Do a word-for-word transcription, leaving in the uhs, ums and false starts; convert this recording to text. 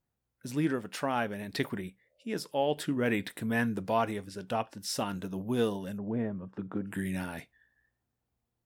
As leader of a tribe in antiquity, he is all too ready to commend the body of his adopted son to the will and whim of the good Green Eye.